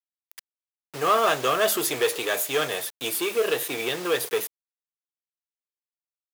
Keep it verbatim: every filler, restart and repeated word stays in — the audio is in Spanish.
No abandona sus investigaciones y sigue recibiendo especializaciones